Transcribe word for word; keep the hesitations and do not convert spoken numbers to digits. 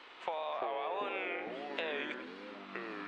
for our own uh,